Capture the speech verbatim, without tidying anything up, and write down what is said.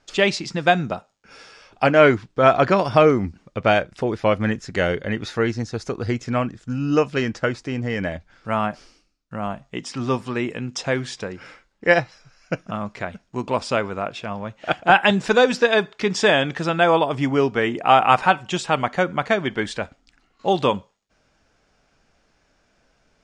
Jace, it's November. I know, but I got home about forty-five minutes ago and it was freezing, so I stuck the heating on. It's lovely and toasty in here now. Right, right. It's lovely and toasty. Yeah. Okay, we'll gloss over that, shall we? Uh, and for those that are concerned, because I know a lot of you will be, I, I've had just had my co- my COVID booster. All done.